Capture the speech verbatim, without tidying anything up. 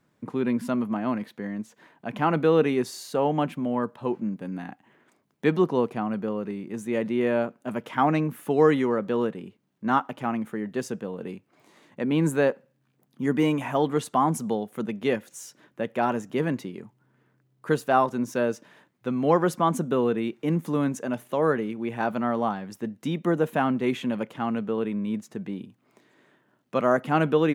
including some of my own experience, accountability is so much more potent than that. Biblical accountability is the idea of accounting for your ability, not accounting for your disability. It means that you're being held responsible for the gifts that God has given to you. Chris Vallotton says, the more responsibility, influence, and authority we have in our lives, the deeper the foundation of accountability needs to be. But our accountability